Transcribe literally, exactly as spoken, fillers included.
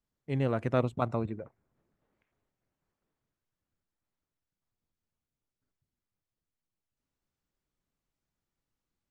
inilah kita harus pantau juga.